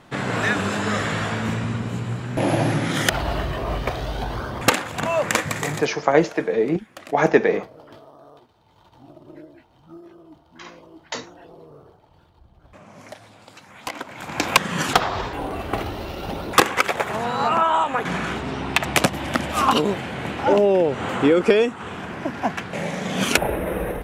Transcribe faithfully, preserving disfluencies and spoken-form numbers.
انت شوف عايز تبقى ايه وهتبقى ايه. Oh, you okay?